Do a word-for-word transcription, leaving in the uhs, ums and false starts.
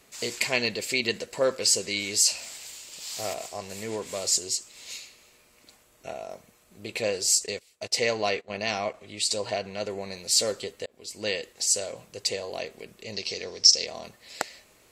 it kind of defeated the purpose of these uh, on the newer buses. Uh, because if a tail light went out, you still had another one in the circuit that was lit, so the tail light would indicator would stay on.